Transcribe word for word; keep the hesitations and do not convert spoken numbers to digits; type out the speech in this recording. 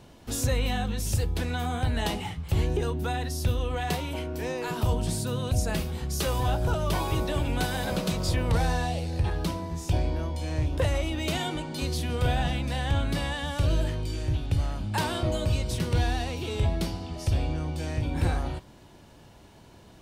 Say I've been sipping all night, your body's so right, I hold you so tight, so I hope you don't mind. I'ma get you right, this ain't no game. Baby, I'ma get you right now, now. I'm gonna get you right, yeah. This ain't no game.